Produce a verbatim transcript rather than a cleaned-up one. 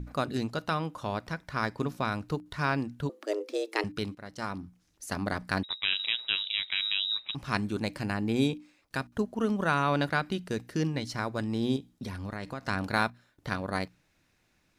ก่อนอื่นก็ต้องขอทักทายคุณผู้ฟังทุกท่านทุกพื้นที่กันเป็นประจำสำหรับการผ่านอยู่ในขณะนี้กับทุกเรื่องราวนะครับที่เกิดขึ้นในเช้าวันนี้อย่างไรก็ตามครับทางราย